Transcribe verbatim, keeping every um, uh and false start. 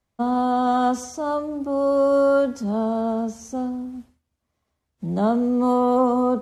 Sambuddhassa. Namo